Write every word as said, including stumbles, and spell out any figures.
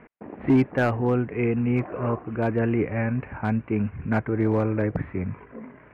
Cheetahs hold a niche of gazelle and hunting, not a wildlife scene.